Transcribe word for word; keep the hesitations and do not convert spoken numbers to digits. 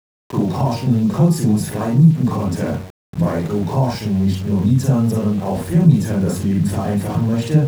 GoCaution kautionsfrei mieten konnte. Weil GoCaution nicht nur Mietern, sondern auch Vermietern das Leben vereinfachen möchte,